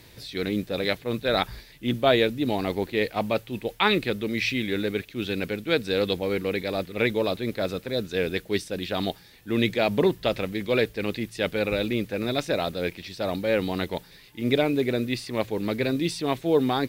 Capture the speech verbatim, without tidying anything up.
Inter che affronterà il Bayern di Monaco, che ha battuto anche a domicilio il Leverkusen per due a zero dopo averlo regalato, regolato in casa tre a zero, ed è questa, diciamo, l'unica brutta tra virgolette notizia per l'Inter nella serata, perché ci sarà un Bayern Monaco in grande grandissima forma grandissima forma anche